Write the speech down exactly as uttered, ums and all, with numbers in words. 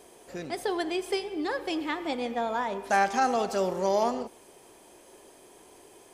ขึ้น And so when they sing, nothing happened in their life. แต่ถ้าเราจะร้อง